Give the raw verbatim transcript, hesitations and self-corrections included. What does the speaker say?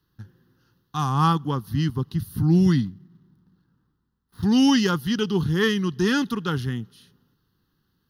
a água viva que flui. Flui a vida do reino dentro da gente.